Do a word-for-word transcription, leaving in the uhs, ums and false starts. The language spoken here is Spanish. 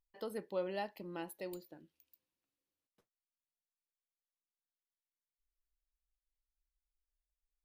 platos de Puebla que más te gustan?